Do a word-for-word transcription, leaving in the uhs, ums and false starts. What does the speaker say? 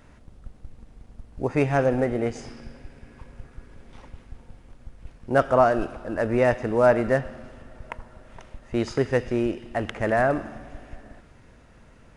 وفي هذا المجلس نقرأ الأبيات الواردة في صفة الكلام